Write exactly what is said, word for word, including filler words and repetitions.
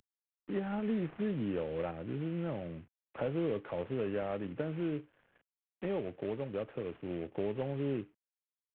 压力是有啦，就是那种还是有考试的压力，但是因为我国中比较特殊，我国中是